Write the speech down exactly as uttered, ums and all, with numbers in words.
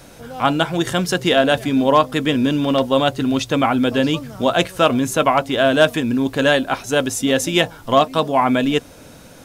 عن نحو خمسة آلاف مراقب من منظمات المجتمع المدني وأكثر من سبعة آلاف من وكلاء الأحزاب السياسية راقبوا عملية